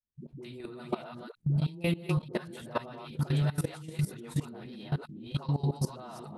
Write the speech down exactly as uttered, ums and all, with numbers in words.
っていう、なんか人間的にはちょっとあまり分かりやすい話ですよ。よくない過去が